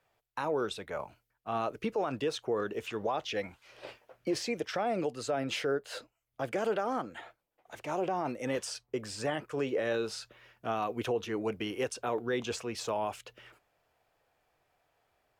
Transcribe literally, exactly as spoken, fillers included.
hours ago. Uh, the people on Discord, if you're watching, you see the triangle design shirt. I've got it on. I've got it on, and it's exactly as uh, we told you it would be. It's outrageously soft.